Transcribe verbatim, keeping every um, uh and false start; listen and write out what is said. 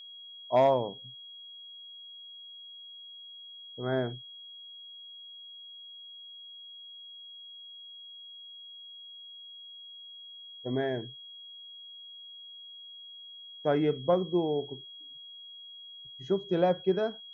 اه. تمام. تمام. طيب برضو كنت شفت لاب كده،